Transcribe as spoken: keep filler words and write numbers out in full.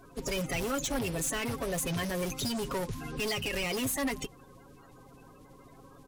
su treinta y ocho aniversario con la Semana del Químico, en la que realizan actividades